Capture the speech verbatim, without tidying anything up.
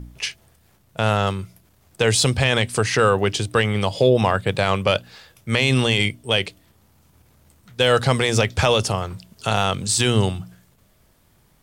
Um, there's some panic for sure, which is bringing the whole market down. But mainly, like, there are companies like Peloton, um, Zoom,